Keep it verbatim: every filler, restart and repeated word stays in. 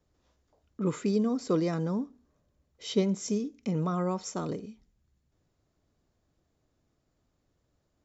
Rufino Soliano, Shen Xi and Maarof Salleh.